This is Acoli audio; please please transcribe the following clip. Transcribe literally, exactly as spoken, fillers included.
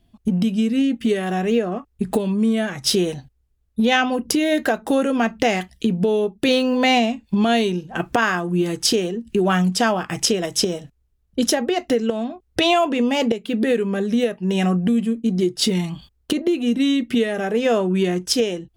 digiri pyera aryo i kom mia acel. Yamo tye ka kodo matek i bor piny me mail apar wiye acel i wang cawa acel acel. I cabiti lung piny obimede ki bedo malyet nino ducu i dye ceng ki digiri pyera aryo wiye acel